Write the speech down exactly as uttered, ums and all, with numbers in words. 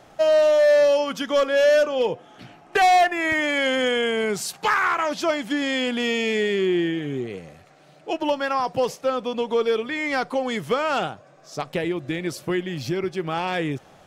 Gol de goleiro! Denis para o Joinville! O Blumenau apostando no goleiro linha com o Ivan. Só que aí o Denis foi ligeiro demais.